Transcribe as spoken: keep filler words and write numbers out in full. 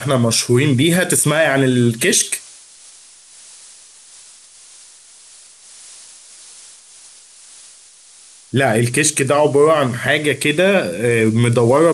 احنا مشهورين بيها. تسمعي عن الكشك؟ لا، الكشك ده عبارة عن حاجة كده آه، مدورة